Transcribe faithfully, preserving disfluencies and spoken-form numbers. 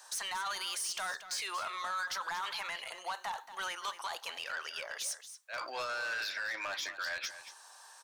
personalities start to emerge around him, and, and what that really looked like in the early years? That was very much a gradual